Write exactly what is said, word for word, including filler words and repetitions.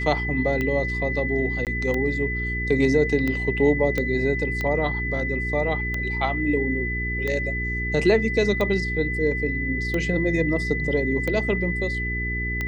تفاحهم بقى اللي هو اتخطبوا وهيتجوزوا، تجهيزات الخطوبة، تجهيزات الفرح، بعد الفرح الحمل والولادة. هتلاقي في كذا كابلز في, في, في السوشيال ميديا بنفس الطريقة دي، وفي الآخر بينفصلوا.